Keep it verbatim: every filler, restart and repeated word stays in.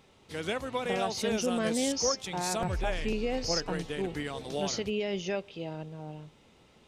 Relacions humanes a agafar figues amb tu. No seria jo qui anava.